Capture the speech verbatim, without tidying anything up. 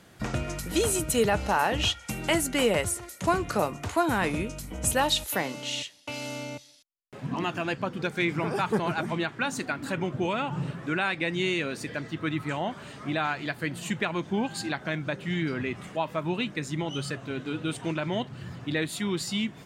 Visitez la page sbs.com.au slash French. On n'attendait pas tout à fait Yves Lampaert à la première place, c'est un très bon coureur. De là à gagner, c'est un petit peu différent. Il a, il a fait une superbe course, il a quand même battu les trois favoris quasiment de, cette, de, de ce qu'on de la montre. Il a su aussi